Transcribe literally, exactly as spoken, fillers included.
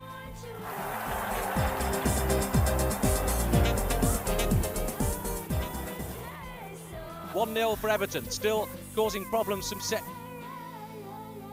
one nil for Everton, still causing problems some set